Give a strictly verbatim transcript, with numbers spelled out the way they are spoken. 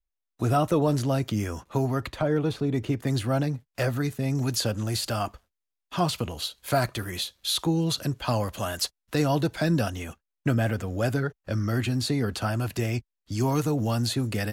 Without the ones like you, who work tirelessly to keep things running, everything would suddenly stop. Hospitals, factories, schools, and power plants, they all depend on you. No matter the weather, emergency, or time of day, you're the ones who get it